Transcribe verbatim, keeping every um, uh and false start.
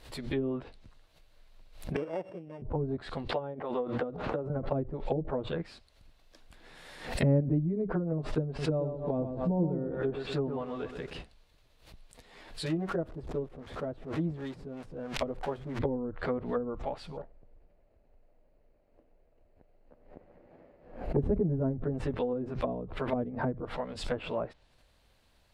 to build. They're often non-POSIX compliant, although that doesn't apply to all projects. And the unikernels themselves, while smaller, they're still monolithic. So Unicraft is built from scratch for these reasons, and, but of course we borrowed code wherever possible. The second design principle is about providing high-performance specialized